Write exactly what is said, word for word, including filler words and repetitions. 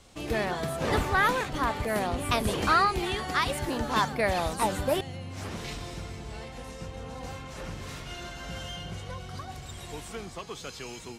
Girls, the Flower Pop Girls, and the all-new Ice Cream Pop Girls, as they...